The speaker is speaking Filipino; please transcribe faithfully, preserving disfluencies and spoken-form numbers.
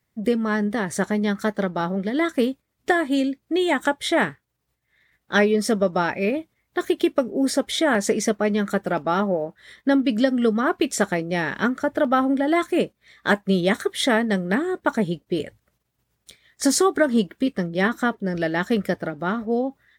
demanda sa kanyang katrabahong lalaki dahil niyakap siya. Ayon sa babae, nakikipag-usap siya sa isa pa niyang katrabaho nang biglang lumapit sa kanya ang katrabahong lalaki at niyakap siya ng napakahigpit. Sa sobrang higpit ng yakap ng lalaking katrabaho,